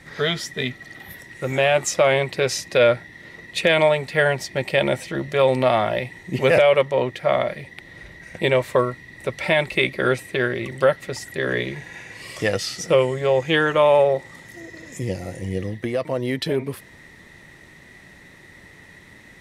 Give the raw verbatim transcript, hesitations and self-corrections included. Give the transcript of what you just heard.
Bruce, the, the mad scientist, uh, channeling Terence McKenna through Bill Nye yeah. without a bow tie, you know, for the pancake earth theory, breakfast theory. Yes. So you'll hear it all. Yeah, it'll be up on YouTube. And